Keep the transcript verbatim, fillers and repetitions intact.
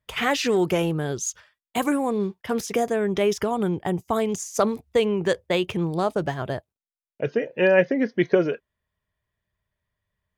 casual gamers, everyone comes together in Days Gone and, and finds something that they can love about it. I think, and I think it's because it,